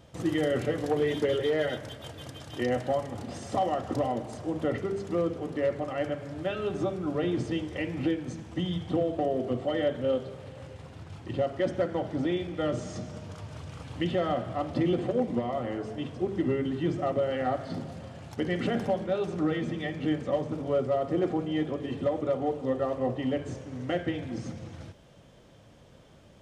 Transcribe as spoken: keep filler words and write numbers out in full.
Sieger Chevrolet Bel Air, der von Sauerkrauts unterstützt wird und der von einem Nelson Racing Engines B-Turbo befeuert wird. Ich habe gestern noch gesehen, dass Micha am Telefon war. Er ist nichts Ungewöhnliches, aber er hat mit dem Chef von Nelson Racing Engines aus den U S A telefoniert und ich glaube, da wurden sogar noch die letzten Mappings